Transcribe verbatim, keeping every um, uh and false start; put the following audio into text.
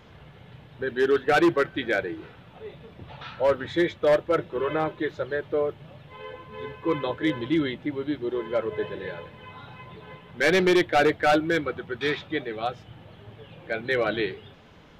में बेरोजगारी बढ़ती जा रही है और विशेष तौर पर कोरोना के समय तो जिनको नौकरी मिली हुई थी वो भी बेरोजगार होते चले जा रहे हैं। मैंने मेरे कार्यकाल में मध्य प्रदेश के निवास करने वाले